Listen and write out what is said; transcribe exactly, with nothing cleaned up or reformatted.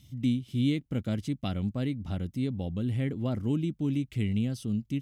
D ही एक प्रकारची पारंपारीक भारतीय बॉबलहेड वा रोली पोली खेळणी आसून ती